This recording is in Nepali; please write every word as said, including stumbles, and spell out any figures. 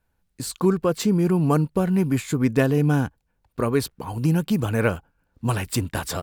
स्कुलपछि मेरो मनपर्ने विश्वविद्यालयमा प्रवेश पाउँदिन कि भनेर मलाई चिन्ता छ।